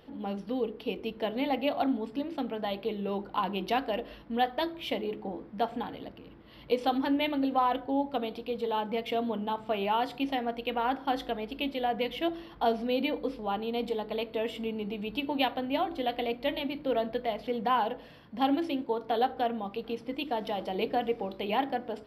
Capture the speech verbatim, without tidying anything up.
मजदूर खेती करने लगे और मुस्लिम संप्रदाय के लोग आगे जाकर मृतक शरीर को दफनाने लगे। इस संबंध में मंगलवार को कमेटी के जिला अध्यक्ष मुन्ना फैयाज की सहमति के बाद हज कमेटी के जिला अध्यक्ष अजमेरी उस्वानी ने जिला कलेक्टर श्रीनिधि वीटी को ज्ञापन दिया और जिला कलेक्टर ने भी तुरंत तहसीलदार धर्म सिंह को तलब कर मौके की स्थिति का जायजा लेकर रिपोर्ट तैयार कर